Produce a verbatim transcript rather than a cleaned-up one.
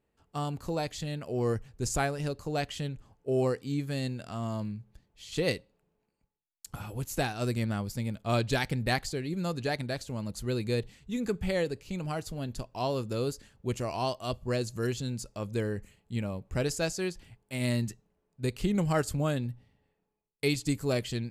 um, collection, or the Silent Hill collection, or even um, shit. Uh, what's that other game that I was thinking? Uh, Jack and Dexter. Even though the Jack and Dexter one looks really good, you can compare the Kingdom Hearts one to all of those, which are all up-res versions of their, you know, predecessors. And the Kingdom Hearts one H D collection